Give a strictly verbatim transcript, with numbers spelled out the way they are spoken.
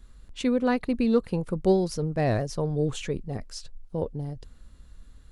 She would likely be looking for bulls and bears on Wall Street next, thought Ned.